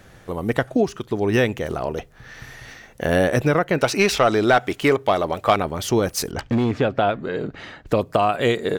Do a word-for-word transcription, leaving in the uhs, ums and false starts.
mikä kuusikymmentäluvun Jenkeillä oli. Että ne rakentaisi Israelin läpi kilpailevan kanavan Suezille. Niin, sieltä tota,